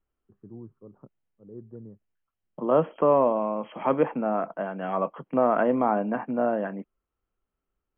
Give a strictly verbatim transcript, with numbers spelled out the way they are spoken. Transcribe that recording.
الفلوس ولا ولا ايه الدنيا؟ والله يا اسطى، صحابي احنا يعني علاقتنا قايمة على ان احنا يعني